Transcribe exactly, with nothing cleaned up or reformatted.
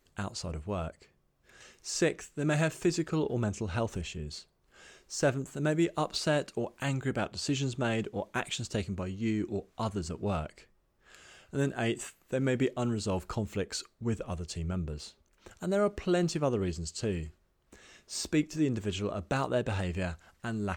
outside of work. Sixth, they may have physical or mental health issues. Seventh, they may be upset or angry about decisions made or actions taken by you or others at work. And then eighth, there may be unresolved conflicts with other team members. And there are plenty of other reasons too. Speak to the individual about their behaviour and lack